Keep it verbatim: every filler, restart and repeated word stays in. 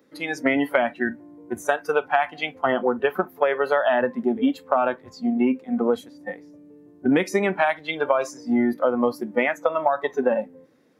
Protein is manufactured, it's sent to the packaging plant where different flavors are added to give each product its unique and delicious taste. The mixing and packaging devices used are the most advanced on the market today,